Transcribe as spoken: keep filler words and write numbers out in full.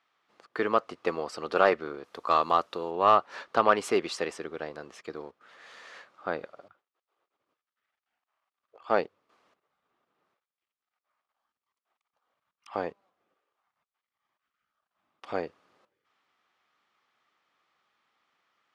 車って言ってもそのドライブとか、まあ、あとはたまに整備したりするぐらいなんですけど、はい、はい、はい、はい、